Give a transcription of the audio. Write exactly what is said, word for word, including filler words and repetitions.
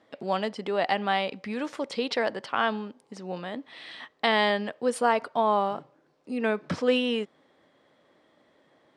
wanted to do it. And my beautiful teacher at the time is a woman and was like, oh, you know, please